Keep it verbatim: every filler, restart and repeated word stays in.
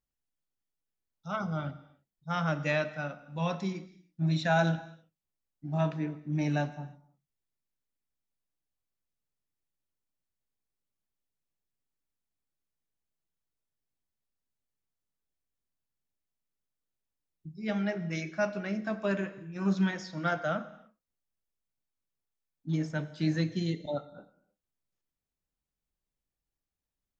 हाँ हाँ। हाँ हाँ, गया था। बहुत ही विशाल भव्य मेला था। जी हमने देखा तो नहीं था, पर न्यूज में सुना था ये सब चीजें कि अ,